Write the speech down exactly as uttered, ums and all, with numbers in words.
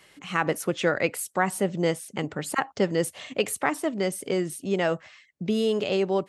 habits, which are expressiveness and perceptiveness. Expressiveness is, you know, being able